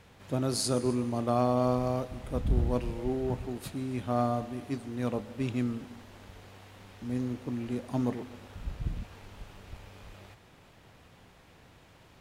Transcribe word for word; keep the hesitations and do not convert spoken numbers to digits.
तनज़्ज़लुल मलाइकतु वर्रूहु फ़ीहा बिइज़्नि रब्बिहिम मिन कुल्लि अम्र।